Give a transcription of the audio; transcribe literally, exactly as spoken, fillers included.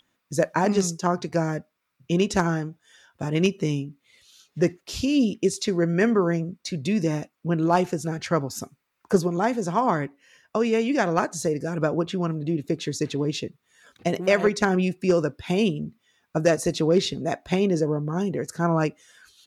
is that I just mm. talk to God anytime about anything. The key is to remembering to do that when life is not troublesome. Because when life is hard, oh yeah, you got a lot to say to God about what you want him to do to fix your situation. And right. every time you feel the pain of that situation, that pain is a reminder. It's kind of like